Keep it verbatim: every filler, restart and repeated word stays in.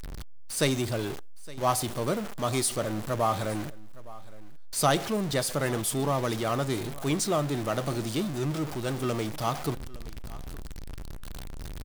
செய்திகள் வாசிப்பவர் மகேஸ்வரன் பிரபாகரன். சைக்ளோன் ஜஸ்பர் எனும் சூறாவளியானது குயின்ஸ்லாந்தின் வடபகுதியை இன்று புதன்கிழமை தாக்கும்.